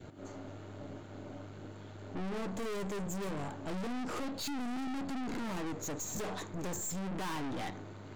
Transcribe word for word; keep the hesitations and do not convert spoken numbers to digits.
Ну ты это дело, а я не хочу, мне это нравится, все, до свидания.